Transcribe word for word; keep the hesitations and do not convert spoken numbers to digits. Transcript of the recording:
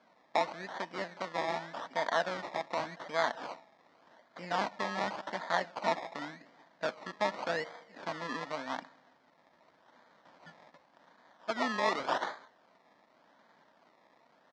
as we forgive the wrongs that others have done to us. Do not bring us to hard testing, but keep us safe from the evil one. Have you noticed